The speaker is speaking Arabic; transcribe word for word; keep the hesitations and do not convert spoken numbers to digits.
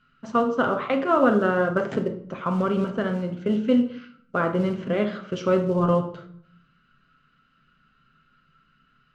صلصة او حاجة، ولا بس بتحمري مثلا الفلفل وبعدين الفراخ في شوية بهارات؟